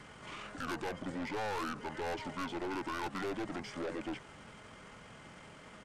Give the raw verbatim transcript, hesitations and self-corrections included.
intentant proposar i intentar sortir-se darrere, tenir la pilota, però ens trobava moltes